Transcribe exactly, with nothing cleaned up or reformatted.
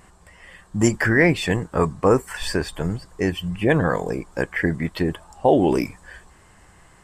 The creation of both systems is generally attributed wholly